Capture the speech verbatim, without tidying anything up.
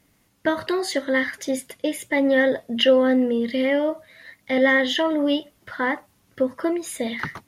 Portant sur l'artiste espagnol Joan Miró, elle a Jean-Louis Prat pour commissaire.